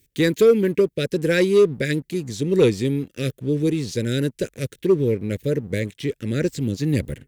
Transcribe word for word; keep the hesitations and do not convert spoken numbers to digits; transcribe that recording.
کینٛژو مِنٹو پتہٕ درٛایہِ بینٛکٕکۍ زٕ مُلٲزِم، اکھ وُہ وُہُر زنانہٕ تہٕ اکھ ترٛوُہ وُہُر نفر بینٛک چہِ عمارژ منٛزٕ نٮ۪بر۔